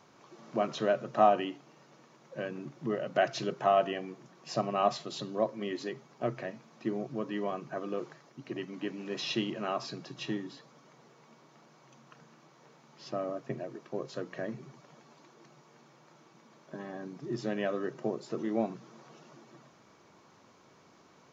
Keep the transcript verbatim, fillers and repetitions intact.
once we're at the party and we're at a bachelor party and someone asks for some rock music. Okay, do you want, what do you want? Have a look. You could even give them this sheet and ask them to choose. So I think that report's okay. And is there any other reports that we want?